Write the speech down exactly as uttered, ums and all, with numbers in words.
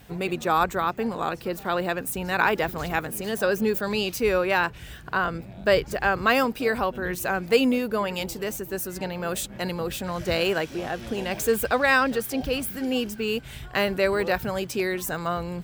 maybe jaw-dropping. A lot of kids probably haven't seen that. I definitely haven't seen it, so it was new for me too, yeah. Um, but uh, my own peer helpers, um, they knew going into this that this was going to be emo- an emotional day. Like, we have Kleenexes around just in case the needs be, and there were definitely tears among